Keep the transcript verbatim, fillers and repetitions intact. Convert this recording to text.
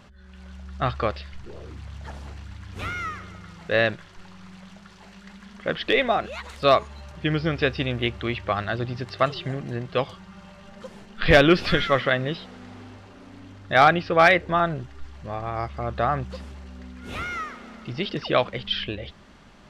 Ach Gott. Bäm. Bleib stehen, Mann. So, wir müssen uns jetzt hier den Weg durchbahnen. Also diese zwanzig Minuten sind doch realistisch wahrscheinlich. Ja, nicht so weit, Mann. Boah, verdammt. Die Sicht ist hier auch echt schlecht.